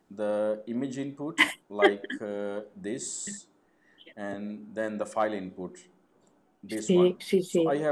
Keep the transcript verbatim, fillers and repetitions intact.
the image input like uh, this, and then the file input, this sí, one. Sí, sí. So I have